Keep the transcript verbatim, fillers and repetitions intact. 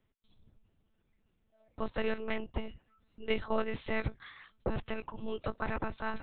Posteriormente dejó de ser parte del conjunto para pasar